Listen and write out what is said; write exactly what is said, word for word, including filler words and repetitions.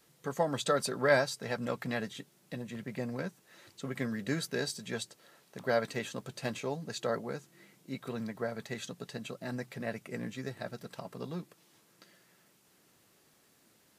performer starts at rest. They have no kinetic energy to begin with. So we can reduce this to just the gravitational potential they start with, equaling the gravitational potential and the kinetic energy they have at the top of the loop.